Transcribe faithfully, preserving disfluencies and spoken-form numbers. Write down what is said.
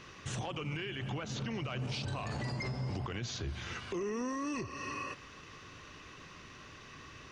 Fredonner l'équation d'Einstein. Vous connaissez. Euh